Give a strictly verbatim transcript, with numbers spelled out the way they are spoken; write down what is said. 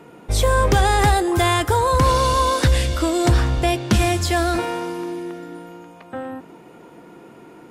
좋아한다고 고백해줘.